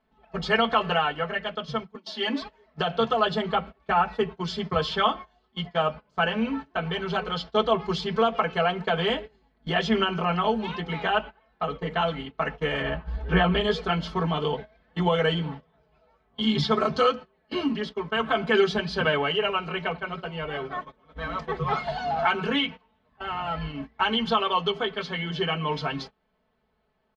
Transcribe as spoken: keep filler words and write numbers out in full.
Potser no caldrà. Jo crec que tots som conscients de tota la gent que ha fet possible això i que farem també nosaltres tot el possible perquè l'any que ve hi hagi un enrenou multiplicat pel que calgui, perquè realment és transformador i ho agraïm. I sobretot, disculpeu que em quedo sense veu, ahir era l'Enric el que no tenia veu. Enric, ànims a la baldufa i que seguiu girant molts anys.